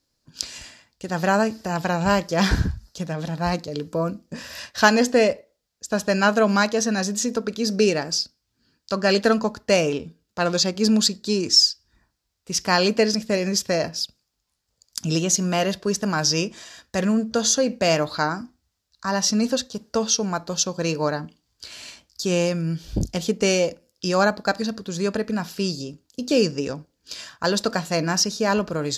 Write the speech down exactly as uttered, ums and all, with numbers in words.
Και τα, βραδα, τα βραδάκια, και τα βραδάκια λοιπόν, χάνεστε στα στενά δρομάκια σε αναζήτηση τοπικής μπύρας, των καλύτερων κοκτέιλ, παραδοσιακής μουσικής, της καλύτερης νυχτερινής θέας. Οι λίγες ημέρες που είστε μαζί περνούν τόσο υπέροχα, αλλά συνήθως και τόσο μα τόσο γρήγορα. Και έρχεται η ώρα που κάποιος από τους δύο πρέπει να φύγει, ή και οι δύο. Άλλωστε ο καθένας έχει άλλο προορισμό.